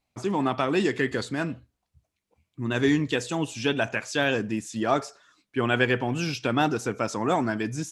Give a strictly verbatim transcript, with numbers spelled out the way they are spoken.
On en parlait il y a quelques semaines. On avait eu une question au sujet de la tertiaire des Seahawks, puis on avait répondu justement de cette façon-là. On avait dit